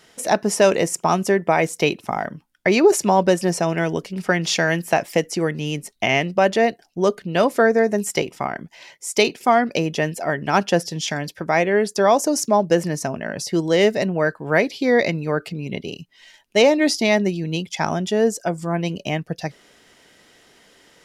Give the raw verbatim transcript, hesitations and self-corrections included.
This episode is sponsored by State Farm. Are you a small business owner looking for insurance that fits your needs and budget? Look no further than State Farm. State Farm agents are not just insurance providers, they're also small business owners who live and work right here in your community. They understand the unique challenges of running and protecting